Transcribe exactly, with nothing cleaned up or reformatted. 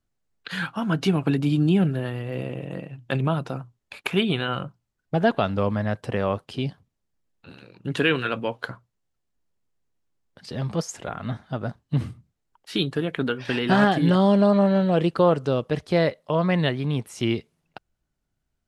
Oh, ma Dio, ma quella di Neon è animata. Che carina. Ma da quando Omen ha tre occhi? In teoria uno nella bocca. Cioè, è un po' strano, vabbè. Sì, in teoria credo che quelli ai Ah, lati. no, no, no, no, no, ricordo, perché Omen agli inizi